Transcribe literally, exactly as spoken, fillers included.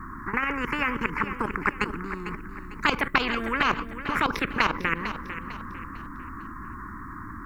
หน้านี้ก็ยังเห็นทำตัวปกติดีใครจะไปรู้ล่ะว่าเขาคิดแบบนั้น